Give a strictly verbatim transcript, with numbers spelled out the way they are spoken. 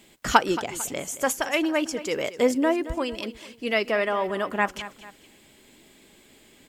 cut your guest list. That's the only way to do it. There's no point in, you know, going, oh, we're not going to have... Ca-